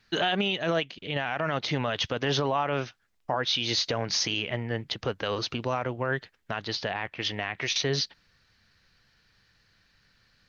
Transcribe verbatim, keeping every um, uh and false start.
I mean, like, you know, I don't know too much, but there's a lot of parts you just don't see, and then to put those people out of work, not just the actors and actresses.